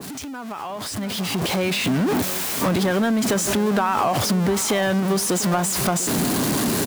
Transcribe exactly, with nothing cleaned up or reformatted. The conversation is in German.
Thema war auch Snackification und ich erinnere mich, dass du da auch so ein bisschen wusstest, was, was